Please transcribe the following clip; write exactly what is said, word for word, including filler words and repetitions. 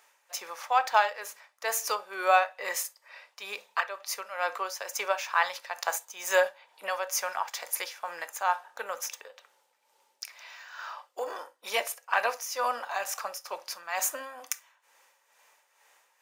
Vorteil ist, desto höher ist die Adoption oder größer ist die Wahrscheinlichkeit, dass diese Innovation auch tatsächlich vom Nutzer genutzt wird. Um jetzt Adoption als Konstrukt zu messen,